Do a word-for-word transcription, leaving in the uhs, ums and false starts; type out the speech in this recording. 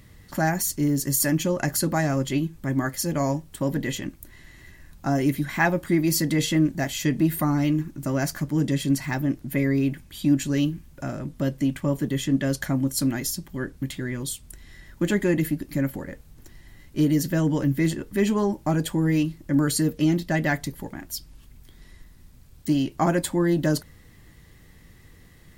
Class is Essential Exobiology by Marcus et al., twelfth edition. Uh, if you have a previous edition, that should be fine. The last couple editions haven't varied hugely, uh, but the twelfth edition does come with some nice support materials, which are good if you can afford it. It is available in vis- visual, auditory, immersive, and didactic formats. The auditory does